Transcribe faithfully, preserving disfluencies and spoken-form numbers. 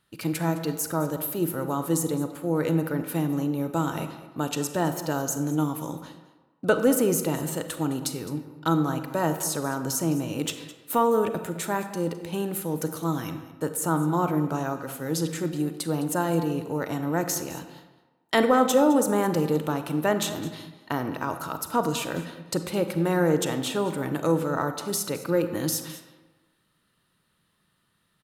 He contracted scarlet fever while visiting a poor immigrant family nearby, much as Beth does in the novel. But Lizzie's death at twenty-two, unlike Beth's around the same age, followed a protracted, painful decline that some modern biographers attribute to anxiety or anorexia. And while Jo was mandated by convention, and Alcott's publisher, to pick marriage and children over artistic greatness,